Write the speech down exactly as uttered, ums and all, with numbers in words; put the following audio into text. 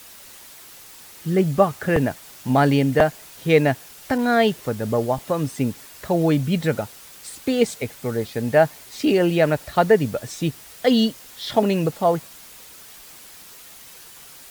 ꯂꯩꯕꯥꯛ ꯈꯔꯅ ꯃꯥꯂꯦꯝꯗ ꯍꯦꯟꯅ ꯇꯉꯥꯏꯐꯗꯕ ꯋꯥꯐꯝꯁꯤꯡ ꯊꯑꯣꯏꯕꯤꯗ꯭ꯔꯒ ꯁ꯭ꯄꯦꯁ ꯑꯦꯛꯁꯄ꯭ꯂꯣꯔꯦꯁꯟꯗ ꯁꯦꯜ ꯌꯥꯝꯅ ꯊꯥꯗꯔꯤꯕ ꯑꯁꯤ ꯑꯩ ꯁꯥꯎꯅꯤꯡꯕ ꯐꯥꯎꯏ꯫